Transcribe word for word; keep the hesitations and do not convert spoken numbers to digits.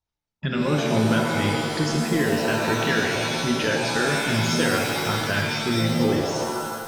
An emotional Bethany disappears after Gary rejects her and Sarah contacts the police.